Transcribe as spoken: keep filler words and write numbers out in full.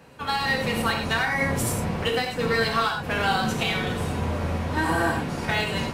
I don't know if it's like nerves, but it's actually really hot in front of all those cameras. Crazy.